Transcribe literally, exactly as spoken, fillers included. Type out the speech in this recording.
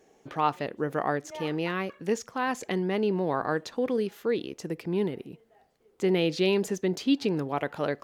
Profit River Arts Cami, this class and many more are totally free to the community. Danae James has been teaching the watercolor